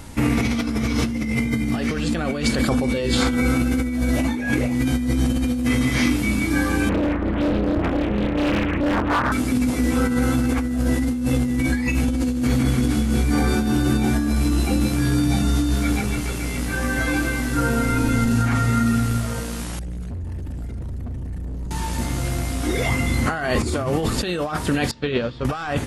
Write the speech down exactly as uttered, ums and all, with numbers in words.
Like, we're just gonna waste a couple days. Alright, so we'll continue to walk through next video, so bye!